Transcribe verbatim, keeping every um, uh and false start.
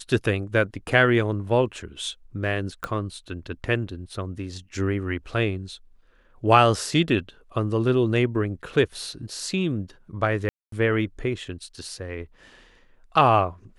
to think that the carrion vultures, man's constant attendants on these dreary plains, while seated on the little neighboring cliffs, seemed by their very patience to say, "Ah,